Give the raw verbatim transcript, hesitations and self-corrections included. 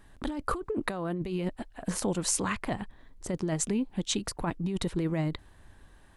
But I couldn't go and be a, a sort of slacker, said Leslie, her cheeks quite beautifully red.